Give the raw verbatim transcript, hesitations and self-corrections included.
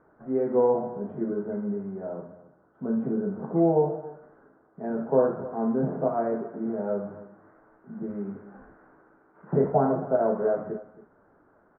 Diego when she was in the uh, when she was in school, and of course on this side we have the Tijuana style dress.